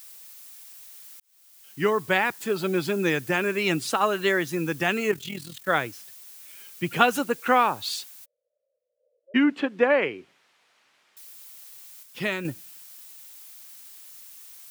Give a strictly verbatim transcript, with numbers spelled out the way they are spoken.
Your baptism is in the identity and solidarity is in the identity of Jesus Christ. Because of the cross, you today can